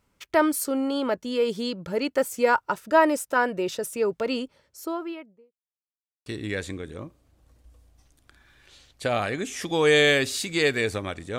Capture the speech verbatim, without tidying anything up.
स्पष्टं सुन्नी मतीयैः भरितस्य अफ्घानिस्तान् देशस्य उपरि 소비에트 얘기하신 거죠. 자, 이거 휴고의 시기에 대해서 말이죠.